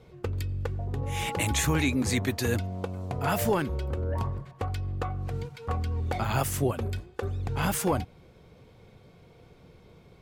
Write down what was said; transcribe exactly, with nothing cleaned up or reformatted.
Entschuldigen Sie bitte. Afwan. Afwan. Afwan.